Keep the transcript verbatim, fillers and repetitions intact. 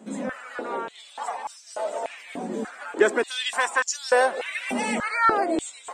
Vi aspettate di festeggiare?